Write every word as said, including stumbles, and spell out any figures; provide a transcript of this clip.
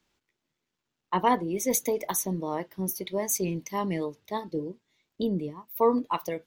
Avadi's State Assembly constituency in Tamil Nadu, India, formed after